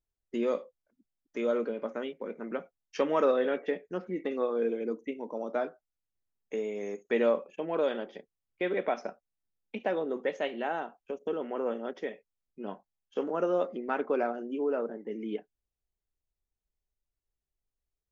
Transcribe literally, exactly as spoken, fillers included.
Te digo, te digo algo que me pasa a mí, por ejemplo. Yo muerdo de noche, no sé si tengo el bruxismo como tal, eh, pero yo muerdo de noche. ¿Qué me pasa? ¿Esta conducta es aislada? ¿Yo solo muerdo de noche? No. Yo muerdo y marco la mandíbula durante el día.